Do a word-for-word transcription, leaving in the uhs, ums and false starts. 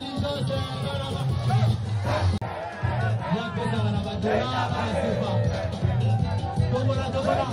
Tombora, tombora.